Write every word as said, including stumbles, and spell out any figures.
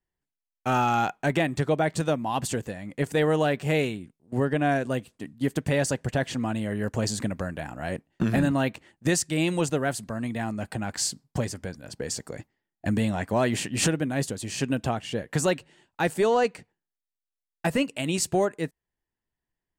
uh, again, to go back to the mobster thing, if they were like, hey, we're gonna like, you have to pay us like protection money or your place is gonna burn down, right? Mm-hmm. And then like this game was the refs burning down the Canucks' place of business, basically, and being like, well, you should you should have been nice to us. You shouldn't have talked shit. Because like I feel like I think any sport, it